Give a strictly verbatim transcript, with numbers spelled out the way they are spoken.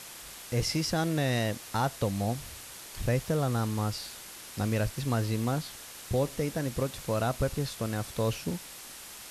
Εσύ σαν ε, άτομο θα ήθελα να μας να μοιραστείς μαζί μας πότε ήταν η πρώτη φορά που έπιασες τον εαυτό σου